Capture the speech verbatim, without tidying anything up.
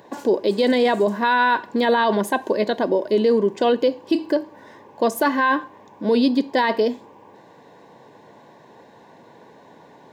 sappo e jenayaɓo ha ñalawma sappo e tataɓo e lewru colte hikka ko saha mo yejjittake